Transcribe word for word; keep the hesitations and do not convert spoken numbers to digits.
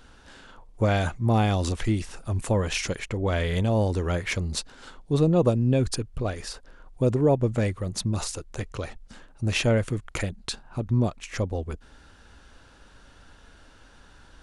Where miles of heath and forest stretched away in all directions was another noted place where the robber vagrants mustered thickly, and the Sheriff of Kent had much trouble with.